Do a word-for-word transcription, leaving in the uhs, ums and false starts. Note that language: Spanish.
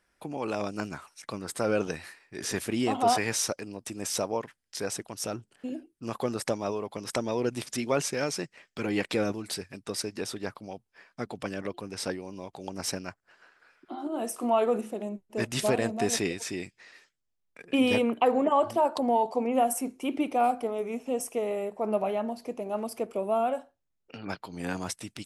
Como la banana, cuando está verde, eh, se fríe, entonces Ajá, es sa- no tiene sabor, se hace con sal. sí. No es cuando está maduro, cuando está maduro es dif- igual se hace, pero ya queda dulce, entonces ya eso ya es como acompañarlo con desayuno o con una cena. Ah, es como algo Es diferente. Vale, diferente, vale. sí, sí. Eh, Ya, ¿Y alguna Ujú. otra como comida así típica que me dices que cuando vayamos que tengamos que probar? La comida más típica.